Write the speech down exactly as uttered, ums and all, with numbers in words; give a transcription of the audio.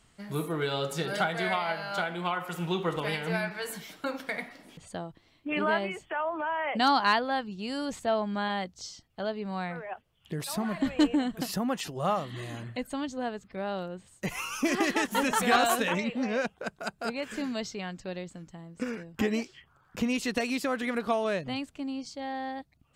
Yes. Blooper reel. Blooper trying too hard. Reel. Trying too hard for some bloopers over here. Trying too hard for some bloopers. So we you love guys, you so much. No, I love you so much. I love you more. For real. There's so much, so much love, man. It's so much love. It's gross. It's disgusting. We get too mushy on Twitter sometimes too. Kenisha, thank you so much for giving a call in. Thanks, Kenisha.